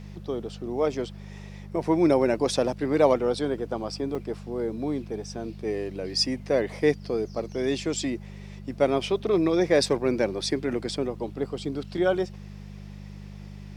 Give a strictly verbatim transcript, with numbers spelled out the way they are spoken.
de los uruguayos. No, fue una buena cosa. Las primeras valoraciones que estamos haciendo, que fue muy interesante la visita, el gesto de parte de ellos y, y para nosotros no deja de sorprendernos siempre lo que son los complejos industriales.